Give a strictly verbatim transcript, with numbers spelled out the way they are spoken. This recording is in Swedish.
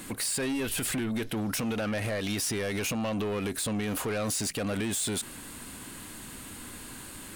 och säger ett förfluget ord som det där med helgseger som man då liksom i en forensisk analys